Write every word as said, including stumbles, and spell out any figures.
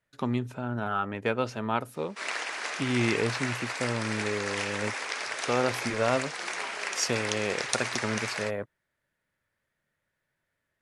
comienzan a mediados de marzo y es una fiesta donde toda la ciudad se prácticamente se